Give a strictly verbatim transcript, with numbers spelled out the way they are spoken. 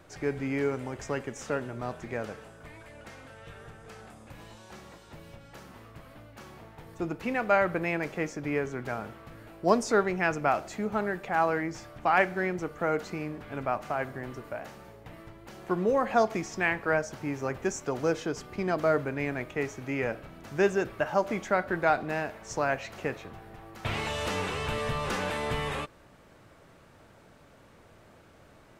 It's good to you and looks like it's starting to melt together. So the peanut butter banana quesadillas are done. One serving has about two hundred calories, five grams of protein, and about five grams of fat. For more healthy snack recipes like this delicious peanut butter banana quesadilla, visit the healthy trucker dot net slash kitchen.